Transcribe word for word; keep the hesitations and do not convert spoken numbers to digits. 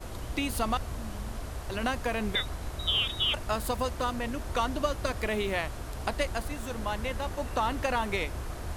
ਤੀ ਸਮਾਂ ਚਾਲਣਾ ਕਰਨ ਵਿੱਚ ਅਸਫਲਤਾ ਮੈਨੂੰ ਕੰਧ ਵੱਲ ਧੱਕ ਰਹੀ ਹੈ ਅਤੇ ਅਸੀਂ ਜੁਰਮਾਨੇ ਦਾ ਭੁਗਤਾਨ ਕਰਾਂਗੇ।